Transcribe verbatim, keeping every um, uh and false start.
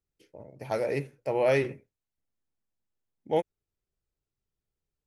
دي حاجة ايه طبيعية.